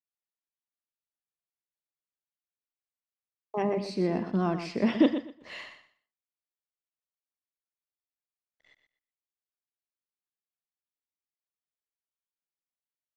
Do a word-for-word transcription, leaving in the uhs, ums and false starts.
哎，是，很好吃。